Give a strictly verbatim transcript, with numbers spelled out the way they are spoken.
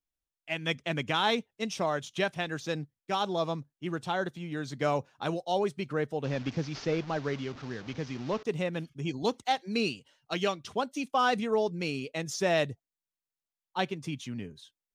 And the, and the guy in charge, Jeff Henderson, God love him. He retired a few years ago. I will always be grateful to him because he saved my radio career, because he looked at him and he looked at me, a young twenty-five year old me, and said, I can teach you news.